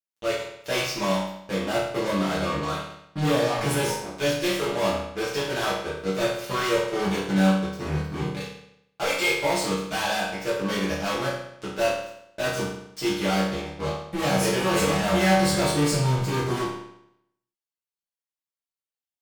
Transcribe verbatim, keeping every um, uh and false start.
like face mask thing. That's the one that I don't like. Yeah, because there's there's different ones. There's different outfits. There's like three or four different outfits in this movie. I think Jake Paulson was badass, except for maybe the helmet. But that that's a C G I thing as well. Yeah, they didn't make the helmet. We have discussed recently too.